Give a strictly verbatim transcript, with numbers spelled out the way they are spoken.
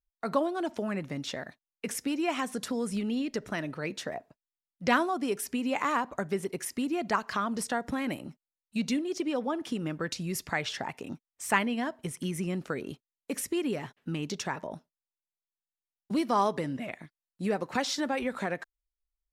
or going on a foreign adventure, Expedia has the tools you need to plan a great trip. Download the Expedia app or visit Expedia dot com to start planning. You do need to be a One Key member to use price tracking. Signing up is easy and free. Expedia, made to travel. We've all been there. You have a question about your credit card.